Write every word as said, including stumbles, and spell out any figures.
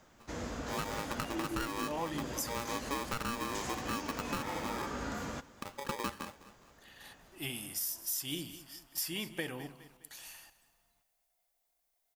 Y sí, sí, pero